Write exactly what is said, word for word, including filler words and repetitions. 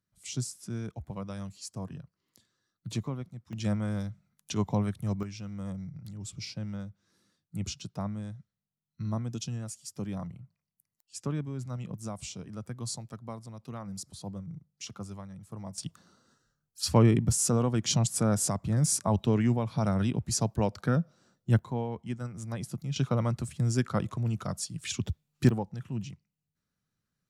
Wszyscy opowiadają historię. Gdziekolwiek nie pójdziemy, czegokolwiek nie obejrzymy, nie usłyszymy, nie przeczytamy, mamy do czynienia z historiami. Historie były z nami od zawsze i dlatego są tak bardzo naturalnym sposobem przekazywania informacji. W swojej bestsellerowej książce Sapiens autor Yuval Harari opisał plotkę jako jeden z najistotniejszych elementów języka i komunikacji wśród pierwotnych ludzi.